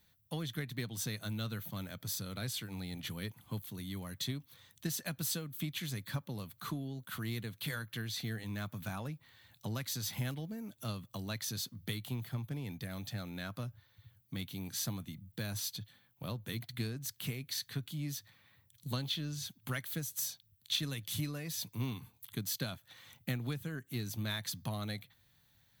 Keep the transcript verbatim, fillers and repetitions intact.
Always great to be able to say another fun episode. I certainly enjoy it. Hopefully you are too. This episode features a couple of cool, creative characters here in Napa Valley. Alexis Handelman of Alexis Baking Company in downtown Napa, making some of the best, well, baked goods, cakes, cookies, lunches, breakfasts, chilaquiles. Mmm, good stuff. And with her is Max Bonnick,